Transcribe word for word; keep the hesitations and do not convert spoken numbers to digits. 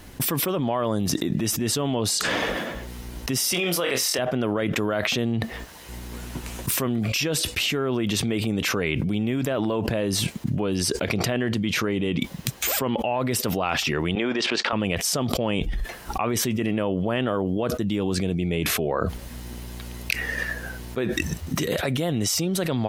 for for the Marlins, it, this this almost this seems like a step in the right direction from just purely just making the trade. We knew that Lopez was a contender to be traded from August of last year. We knew this was coming at some point. Obviously didn't know when or what the deal was going to be made for. But again, this seems like a